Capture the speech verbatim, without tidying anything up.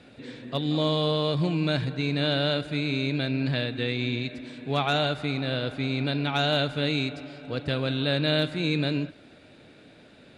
اللهم اهدنا فيمن هديت، وعافنا فيمن عافيت، وتولنا فيمن